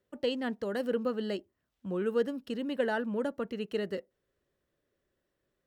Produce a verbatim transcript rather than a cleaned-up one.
ரிமோட்டை நான் தொட விரும்பவில்லை, முழுவதும் கிருமிகளால் மூடப்பட்டிருக்கிறது.